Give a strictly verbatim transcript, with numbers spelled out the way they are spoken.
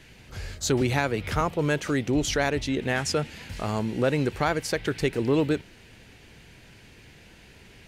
So we have a complementary dual strategy at NASA, um, letting the private sector take a little bit